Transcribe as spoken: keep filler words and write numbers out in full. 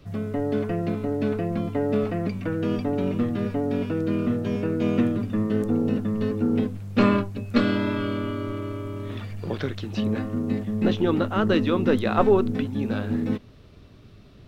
Вот Аргентина. Начнем на А, дойдем до Я. А вот Бенина.